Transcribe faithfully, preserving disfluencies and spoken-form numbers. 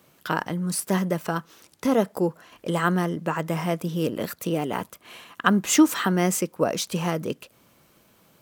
المستهدفة تركوا العمل بعد هذه الاغتيالات. عم بشوف حماسك واجتهادك